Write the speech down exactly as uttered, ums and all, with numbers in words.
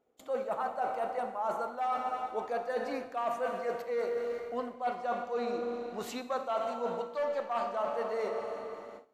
तो यहाँ तक कहते हैं माज़अल्लाह, वो कहते हैं जी काफिर जो थे उन पर जब कोई मुसीबत आती वो बुतों के पास जाते थे,